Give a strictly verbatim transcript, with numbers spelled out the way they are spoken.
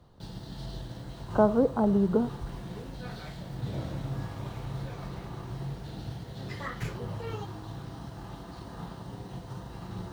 скажи алиго